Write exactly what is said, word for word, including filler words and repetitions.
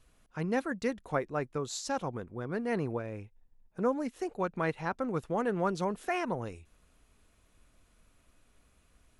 I never did quite like those settlement women anyway. And only think what might happen with one in one's own family.